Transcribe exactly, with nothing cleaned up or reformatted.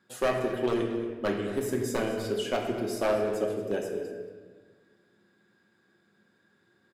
tragically making hissing sounds that shattered the silence of the desert.